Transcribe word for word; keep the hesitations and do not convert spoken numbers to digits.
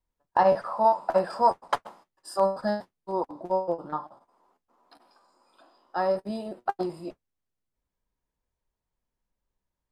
I hope, I hope so can you go now. I will, I will.